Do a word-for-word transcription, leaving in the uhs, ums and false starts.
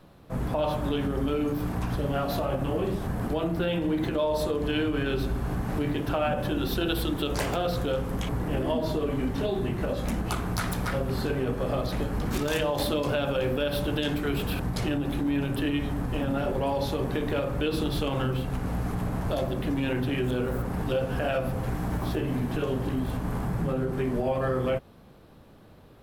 possibly remove some outside noise. One thing we could also do is we could tie it to the citizens of Pawhuska and also utility customers of the city of Pawhuska. They also have a vested interest in the community, and that would also pick up business owners of the community that are that have city utilities, whether it be water, electric,